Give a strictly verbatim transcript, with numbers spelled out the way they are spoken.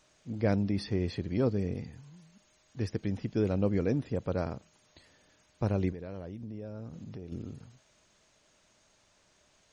Gandhi se sirvió de, de este principio de la no violencia para, para liberar a la India del,